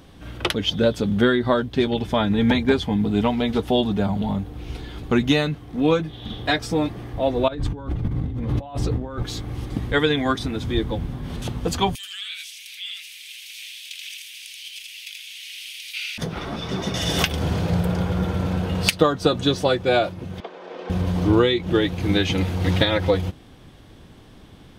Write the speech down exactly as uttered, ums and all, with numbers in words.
which that's a very hard table to find. They make this one, but they don't make the folded down one. But again, wood, excellent. All the lights work, even the faucet works. Everything works in this vehicle. Let's go. Starts up just like that. Great, great condition mechanically.